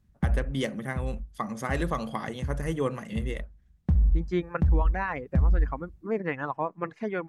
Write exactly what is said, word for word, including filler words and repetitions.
อาจจะเบี่ยงไปทางฝั่งซ้ายหรือฝั่งขวาอย่างเงี้ยเขาจะให้โยนใหม่ไหมพี่จริงๆมันทวงได้แต่ว่าส่วนใหญ่เขาไม่ไม่เป็นอย่างนั้นหรอกเขามันแค่โยน